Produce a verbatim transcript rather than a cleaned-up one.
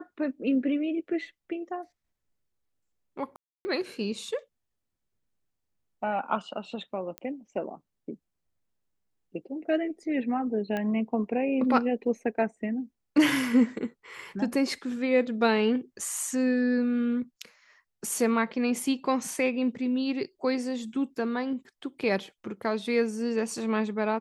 para imprimir e depois pintar. Ok, bem fixe. Ah, achas, achas que vale a pena? Sei lá. Tipo, eu estou um bocado entusiasmada, já nem comprei e Opa. já estou a sacar a cena. Tu tens que ver bem se, se a máquina em si consegue imprimir coisas do tamanho que tu queres, porque às vezes essas mais baratas